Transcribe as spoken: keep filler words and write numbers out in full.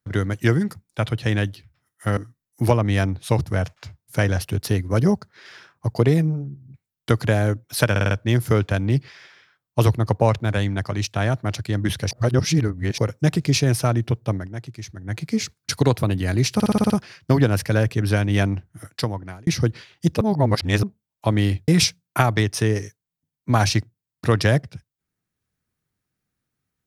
ről jövünk, tehát hogyha én egy ö, valamilyen szoftvert fejlesztő cég vagyok, akkor én tökre szeretném föltenni azoknak a partnereimnek a listáját, már csak ilyen büszkes vagyok, és akkor nekik is én szállítottam, meg nekik is, meg nekik is, és akkor ott van egy ilyen lista, de ugyanezt kell elképzelni ilyen csomagnál is, hogy itt a magam most nézem, ami és á bé cé másik projekt,